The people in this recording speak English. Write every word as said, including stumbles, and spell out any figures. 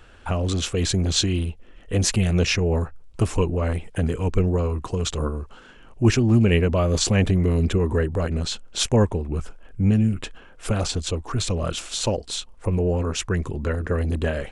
houses facing the sea, and scanned the shore, the footway, and the open road close to her, which, illuminated by the slanting moon to a great brightness, sparkled with minute facets of crystallized salts from the water sprinkled there during the day.